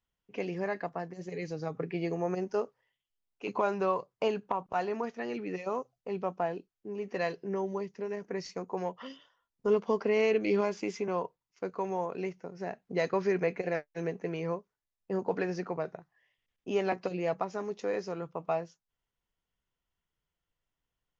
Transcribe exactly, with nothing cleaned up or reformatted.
que el hijo era capaz de hacer eso, o sea, porque llegó un momento que cuando el papá le muestra en el video, el papá literal no muestra una expresión como, "Ah, no lo puedo creer, mi hijo así", sino fue como, listo, o sea, ya confirmé que realmente mi hijo es un completo psicópata. Y en la actualidad pasa mucho eso, los papás